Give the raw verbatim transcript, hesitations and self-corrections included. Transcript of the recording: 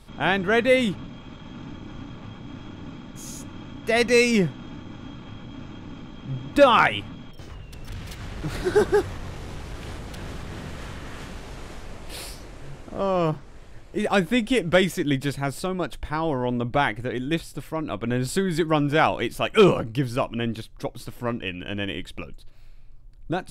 And ready. Steady. Die. Oh. I think it basically just has so much power on the back that it lifts the front up, and then as soon as it runs out, it's like, ugh, gives up, and then just drops the front in, and then it explodes. That's